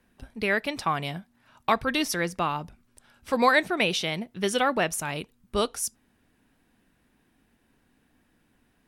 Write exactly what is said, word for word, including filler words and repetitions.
Derek and Tanya. Our producer is Bob. For more information, visit our website, books